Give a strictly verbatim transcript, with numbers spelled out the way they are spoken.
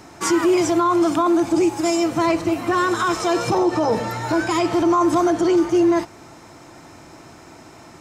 Die is in handen van de drie tweeënvijftig, Daan Ars uit Volkel. Dan kijkt de man van het Dream Team met